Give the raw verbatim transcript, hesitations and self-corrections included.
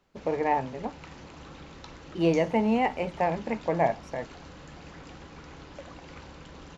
súper grande, ¿no? Y ella tenía, estaba en preescolar, o sea,